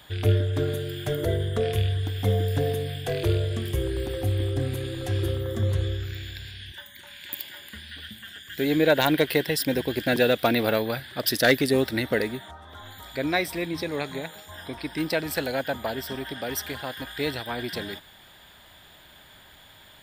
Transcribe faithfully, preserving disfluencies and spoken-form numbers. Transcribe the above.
तो ये मेरा धान का खेत है, इसमें देखो कितना ज़्यादा पानी भरा हुआ है। अब सिंचाई की ज़रूरत नहीं पड़ेगी। गन्ना इसलिए नीचे लुढ़क गया क्योंकि तीन चार दिन से लगातार बारिश हो रही थी। बारिश के साथ में तेज़ हवाएं भी चल रही थी।